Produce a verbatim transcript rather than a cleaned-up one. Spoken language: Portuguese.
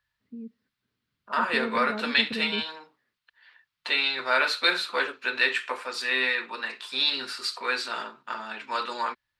Isso. Ah, e Porque, na agora verdade, também tem, aprender. tem várias coisas que você pode aprender, tipo, a fazer bonequinhos, essas coisas, a, a irmã de um amigo.